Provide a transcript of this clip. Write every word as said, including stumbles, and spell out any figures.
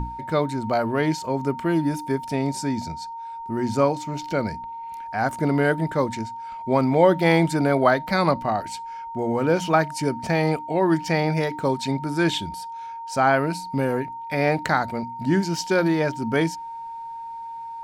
coaches by race over the previous fifteen seasons. The results were stunning. African-American coaches won more games than their white counterparts, but were less likely to obtain or retain head coaching positions. Cyrus, Merritt, and Cochran used the study as the basis